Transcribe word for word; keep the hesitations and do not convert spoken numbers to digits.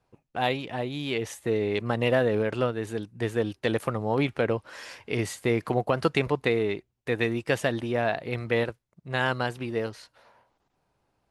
Hay, hay este, manera de verlo desde el, desde el teléfono móvil, pero este, ¿como cuánto tiempo te, te dedicas al día en ver nada más videos?